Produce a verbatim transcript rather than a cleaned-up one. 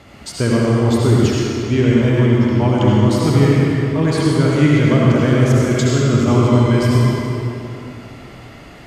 Stevanov Ostojić bio je najbolji fudbaler Jugoslavije, ali su ga igre van terena sprečile da zauzme mesto.